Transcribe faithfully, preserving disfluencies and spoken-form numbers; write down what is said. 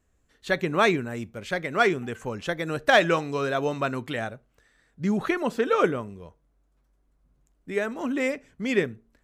ya que no hay una hiper, ya que no hay un default, ya que no está el hongo de la bomba nuclear, dibujémoselo el hongo. Digámosle, miren,